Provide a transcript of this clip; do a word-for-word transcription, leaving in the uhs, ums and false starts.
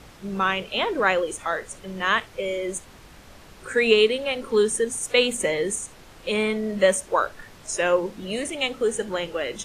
mine and Riley's hearts, and that is creating inclusive spaces in this work. So using inclusive language